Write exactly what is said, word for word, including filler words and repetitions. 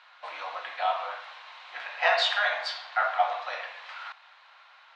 viola da gamba, and strings are probably played.